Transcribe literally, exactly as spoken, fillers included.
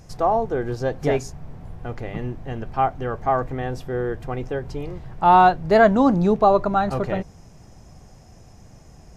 installed, or does that take? Yes. Okay, and and the power, there are power commands for twenty thirteen. Uh, there are no new power commands okay. for. twenty